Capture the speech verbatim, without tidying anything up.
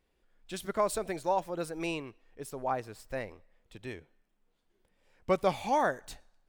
Just because something's lawful doesn't mean it's the wisest thing to do. But the heart